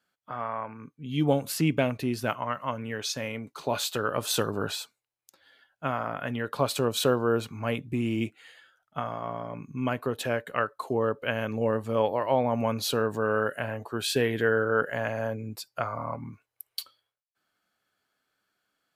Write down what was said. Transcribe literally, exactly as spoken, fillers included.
um, you won't see bounties that aren't on your same cluster of servers. Uh, and your cluster of servers might be um, Microtech, ArcCorp, and Lorville are all on one server, and Crusader and um,